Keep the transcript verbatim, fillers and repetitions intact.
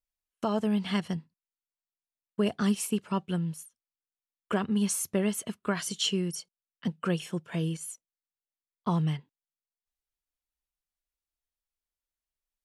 Father in heaven, where I see problems, grant me a spirit of gratitude and grateful praise. Amen.